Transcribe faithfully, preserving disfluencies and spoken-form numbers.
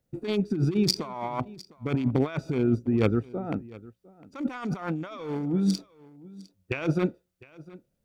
thinks is Esau, but he blesses the other son. Sometimes our nose doesn't